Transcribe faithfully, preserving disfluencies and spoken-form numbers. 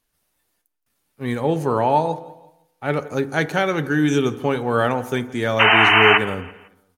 I mean, overall, I don't like, I kind of agree with you to the point where I don't think the L I B is really gonna